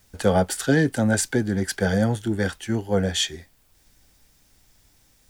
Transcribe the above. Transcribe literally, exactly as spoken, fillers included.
L'opérateur abstrait est un aspect de l'expérience d'ouverture relâchée.